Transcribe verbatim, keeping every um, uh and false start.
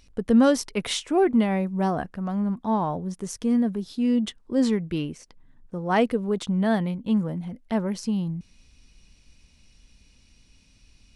But the most extraordinary relic among them all was the skin of a huge lizard beast, the like of which none in England had ever seen.